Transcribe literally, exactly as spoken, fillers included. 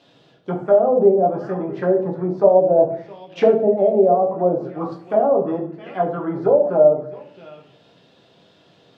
The founding of Ascending Church, as we saw, the church in Antioch was, was founded as a result of